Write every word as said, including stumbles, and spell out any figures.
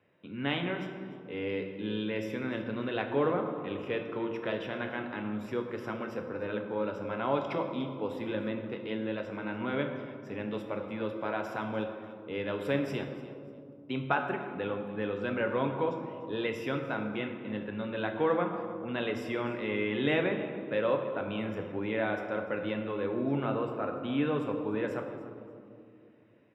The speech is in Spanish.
Niners eh, lesionan el tendón de la corva. El head coach Kyle Shanahan anunció que Samuel se perderá el juego de la semana ocho y posiblemente el de la semana nueve. Serían dos partidos para Samuel eh, de ausencia. Tim Patrick de, lo, de los Denver Broncos, lesión también en el tendón de la corva, una lesión eh, leve, pero también se pudiera estar perdiendo de uno a dos partidos o pudiera estar